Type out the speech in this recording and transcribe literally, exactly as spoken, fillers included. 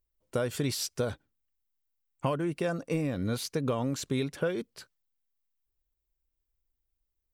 deg friste. Har du ikke en eneste gang spilt høyt?